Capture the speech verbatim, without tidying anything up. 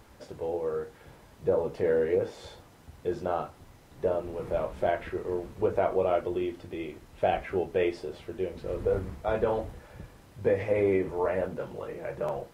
or deleterious is not done without factual or without what I believe to be factual basis for doing so. I don't behave randomly. I don't